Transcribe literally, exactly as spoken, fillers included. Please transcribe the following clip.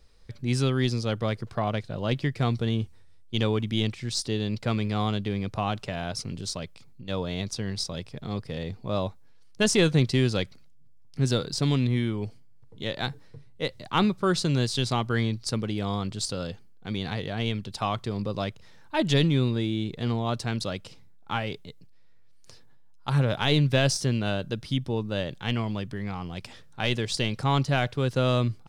These are the reasons I like your product. I like your company. You know, would you be interested in coming on and doing a podcast? And just like no answer. And it's like, okay, well, that's the other thing too, is like, as a, someone who, yeah, I, it, I'm a person that's just not bringing somebody on just to, I mean, I, I am to talk to them, but like, I genuinely, and a lot of times, like, I, I, I invest in the, the people that I normally bring on. Like, I either stay in contact with them,